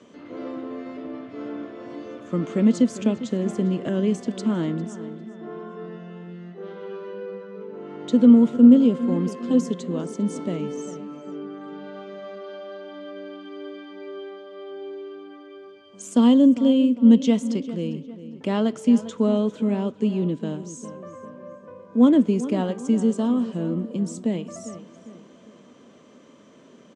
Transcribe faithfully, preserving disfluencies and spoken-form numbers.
From primitive structures in the earliest of times to the more familiar forms closer to us in space. Silently, majestically, galaxies twirl throughout the universe. One of these galaxies is our home in space.